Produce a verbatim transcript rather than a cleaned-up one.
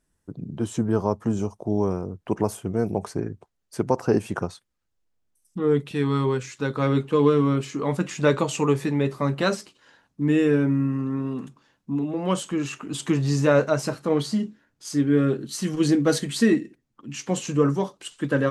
de subir à plusieurs coups euh, toute la semaine, donc c'est c'est pas très efficace. Ok, ouais, ouais, je suis d'accord avec toi. Ouais, ouais, je suis- En fait, je suis d'accord sur le fait de mettre un casque, mais euh, mo- moi, ce que je, ce que je disais à, à certains aussi, c'est euh, si vous aimez, parce que tu sais, je pense que tu dois le voir, puisque tu as